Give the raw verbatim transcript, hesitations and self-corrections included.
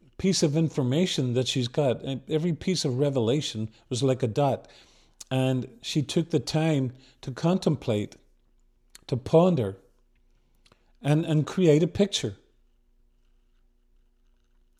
piece of information that she's got, every piece of revelation was like a dot. And she took the time to contemplate, to ponder, and, and create a picture.